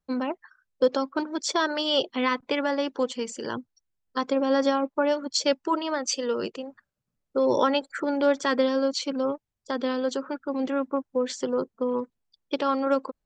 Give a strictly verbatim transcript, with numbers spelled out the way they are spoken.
বার। তো তখন হচ্ছে আমি রাতের বেলায় পৌঁছাইছিলাম। রাতের বেলা যাওয়ার পরে হচ্ছে পূর্ণিমা ছিল ওই দিন। তো অনেক সুন্দর চাঁদের আলো ছিল। চাঁদের আলো যখন সমুদ্রের উপর পড়ছিল, তো এটা অন্যরকম